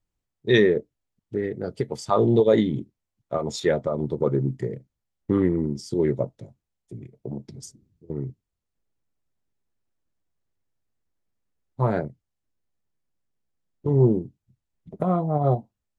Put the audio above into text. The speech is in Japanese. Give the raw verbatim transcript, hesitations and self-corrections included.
で、で、なんか結構サウンドがいい、あの、シアターのところで見て、うん、すごい良かったって思ってますね。うん。はい。うん。ああ、